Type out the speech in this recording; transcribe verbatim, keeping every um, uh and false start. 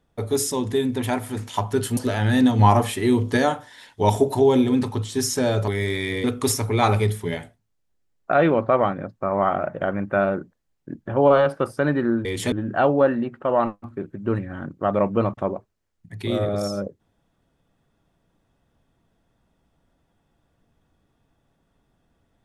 قصه قلت لي انت مش عارف اتحطيت في مطلق امانه وما اعرفش ايه وبتاع، واخوك هو اللي وانت كنتش لسه طب- القصه كلها على كتفه يعني. ايوه طبعا يا اسطى، هو يعني انت، هو يا اسطى السند ال- إيه، شد. الاول ليك طبعا في في الدنيا يعني بعد ربنا طبعا. اكيد بس. ف-